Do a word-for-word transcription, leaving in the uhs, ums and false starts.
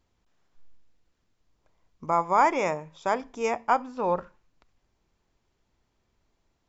бавария шальке обзор